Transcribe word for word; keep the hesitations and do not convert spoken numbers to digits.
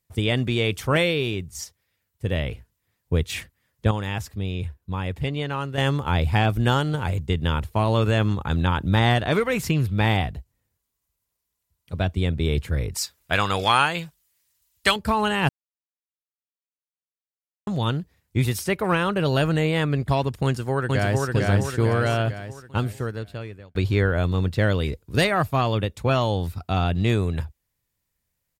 The N B A trades today, which don't ask me my opinion on them. I have none. I did not follow them. I'm not mad. Everybody seems mad about the N B A trades. I don't know why. Don't call and ask someone. You should stick around at eleven a.m. and call the Points of Order guys, because I'm sure uh, I'm sure they'll tell you they'll be here uh, momentarily. They are followed at twelve uh, noon